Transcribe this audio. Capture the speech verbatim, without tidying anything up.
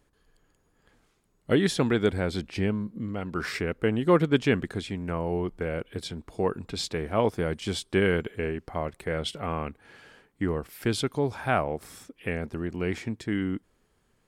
Are you somebody that has a gym membership and you go to the gym because you know that it's important to stay healthy? I just did a podcast on your physical health and the relation to